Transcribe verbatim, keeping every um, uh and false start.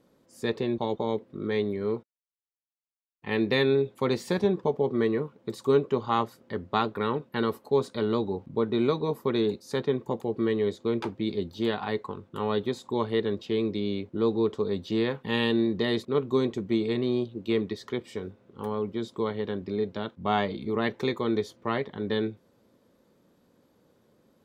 setting pop-up menu, and then for the setting pop-up menu, it's going to have a background and of course a logo, but the logo for the setting pop-up menu is going to be a gear icon. Now I just go ahead and change the logo to a gear, and there is not going to be any game description. Now I'll just go ahead and delete that by you right click on the sprite and then